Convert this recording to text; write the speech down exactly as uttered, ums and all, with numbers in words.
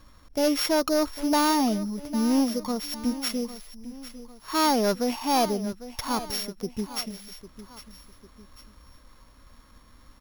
They shall go flying with musical speeches, high overhead in the tops of the beeches.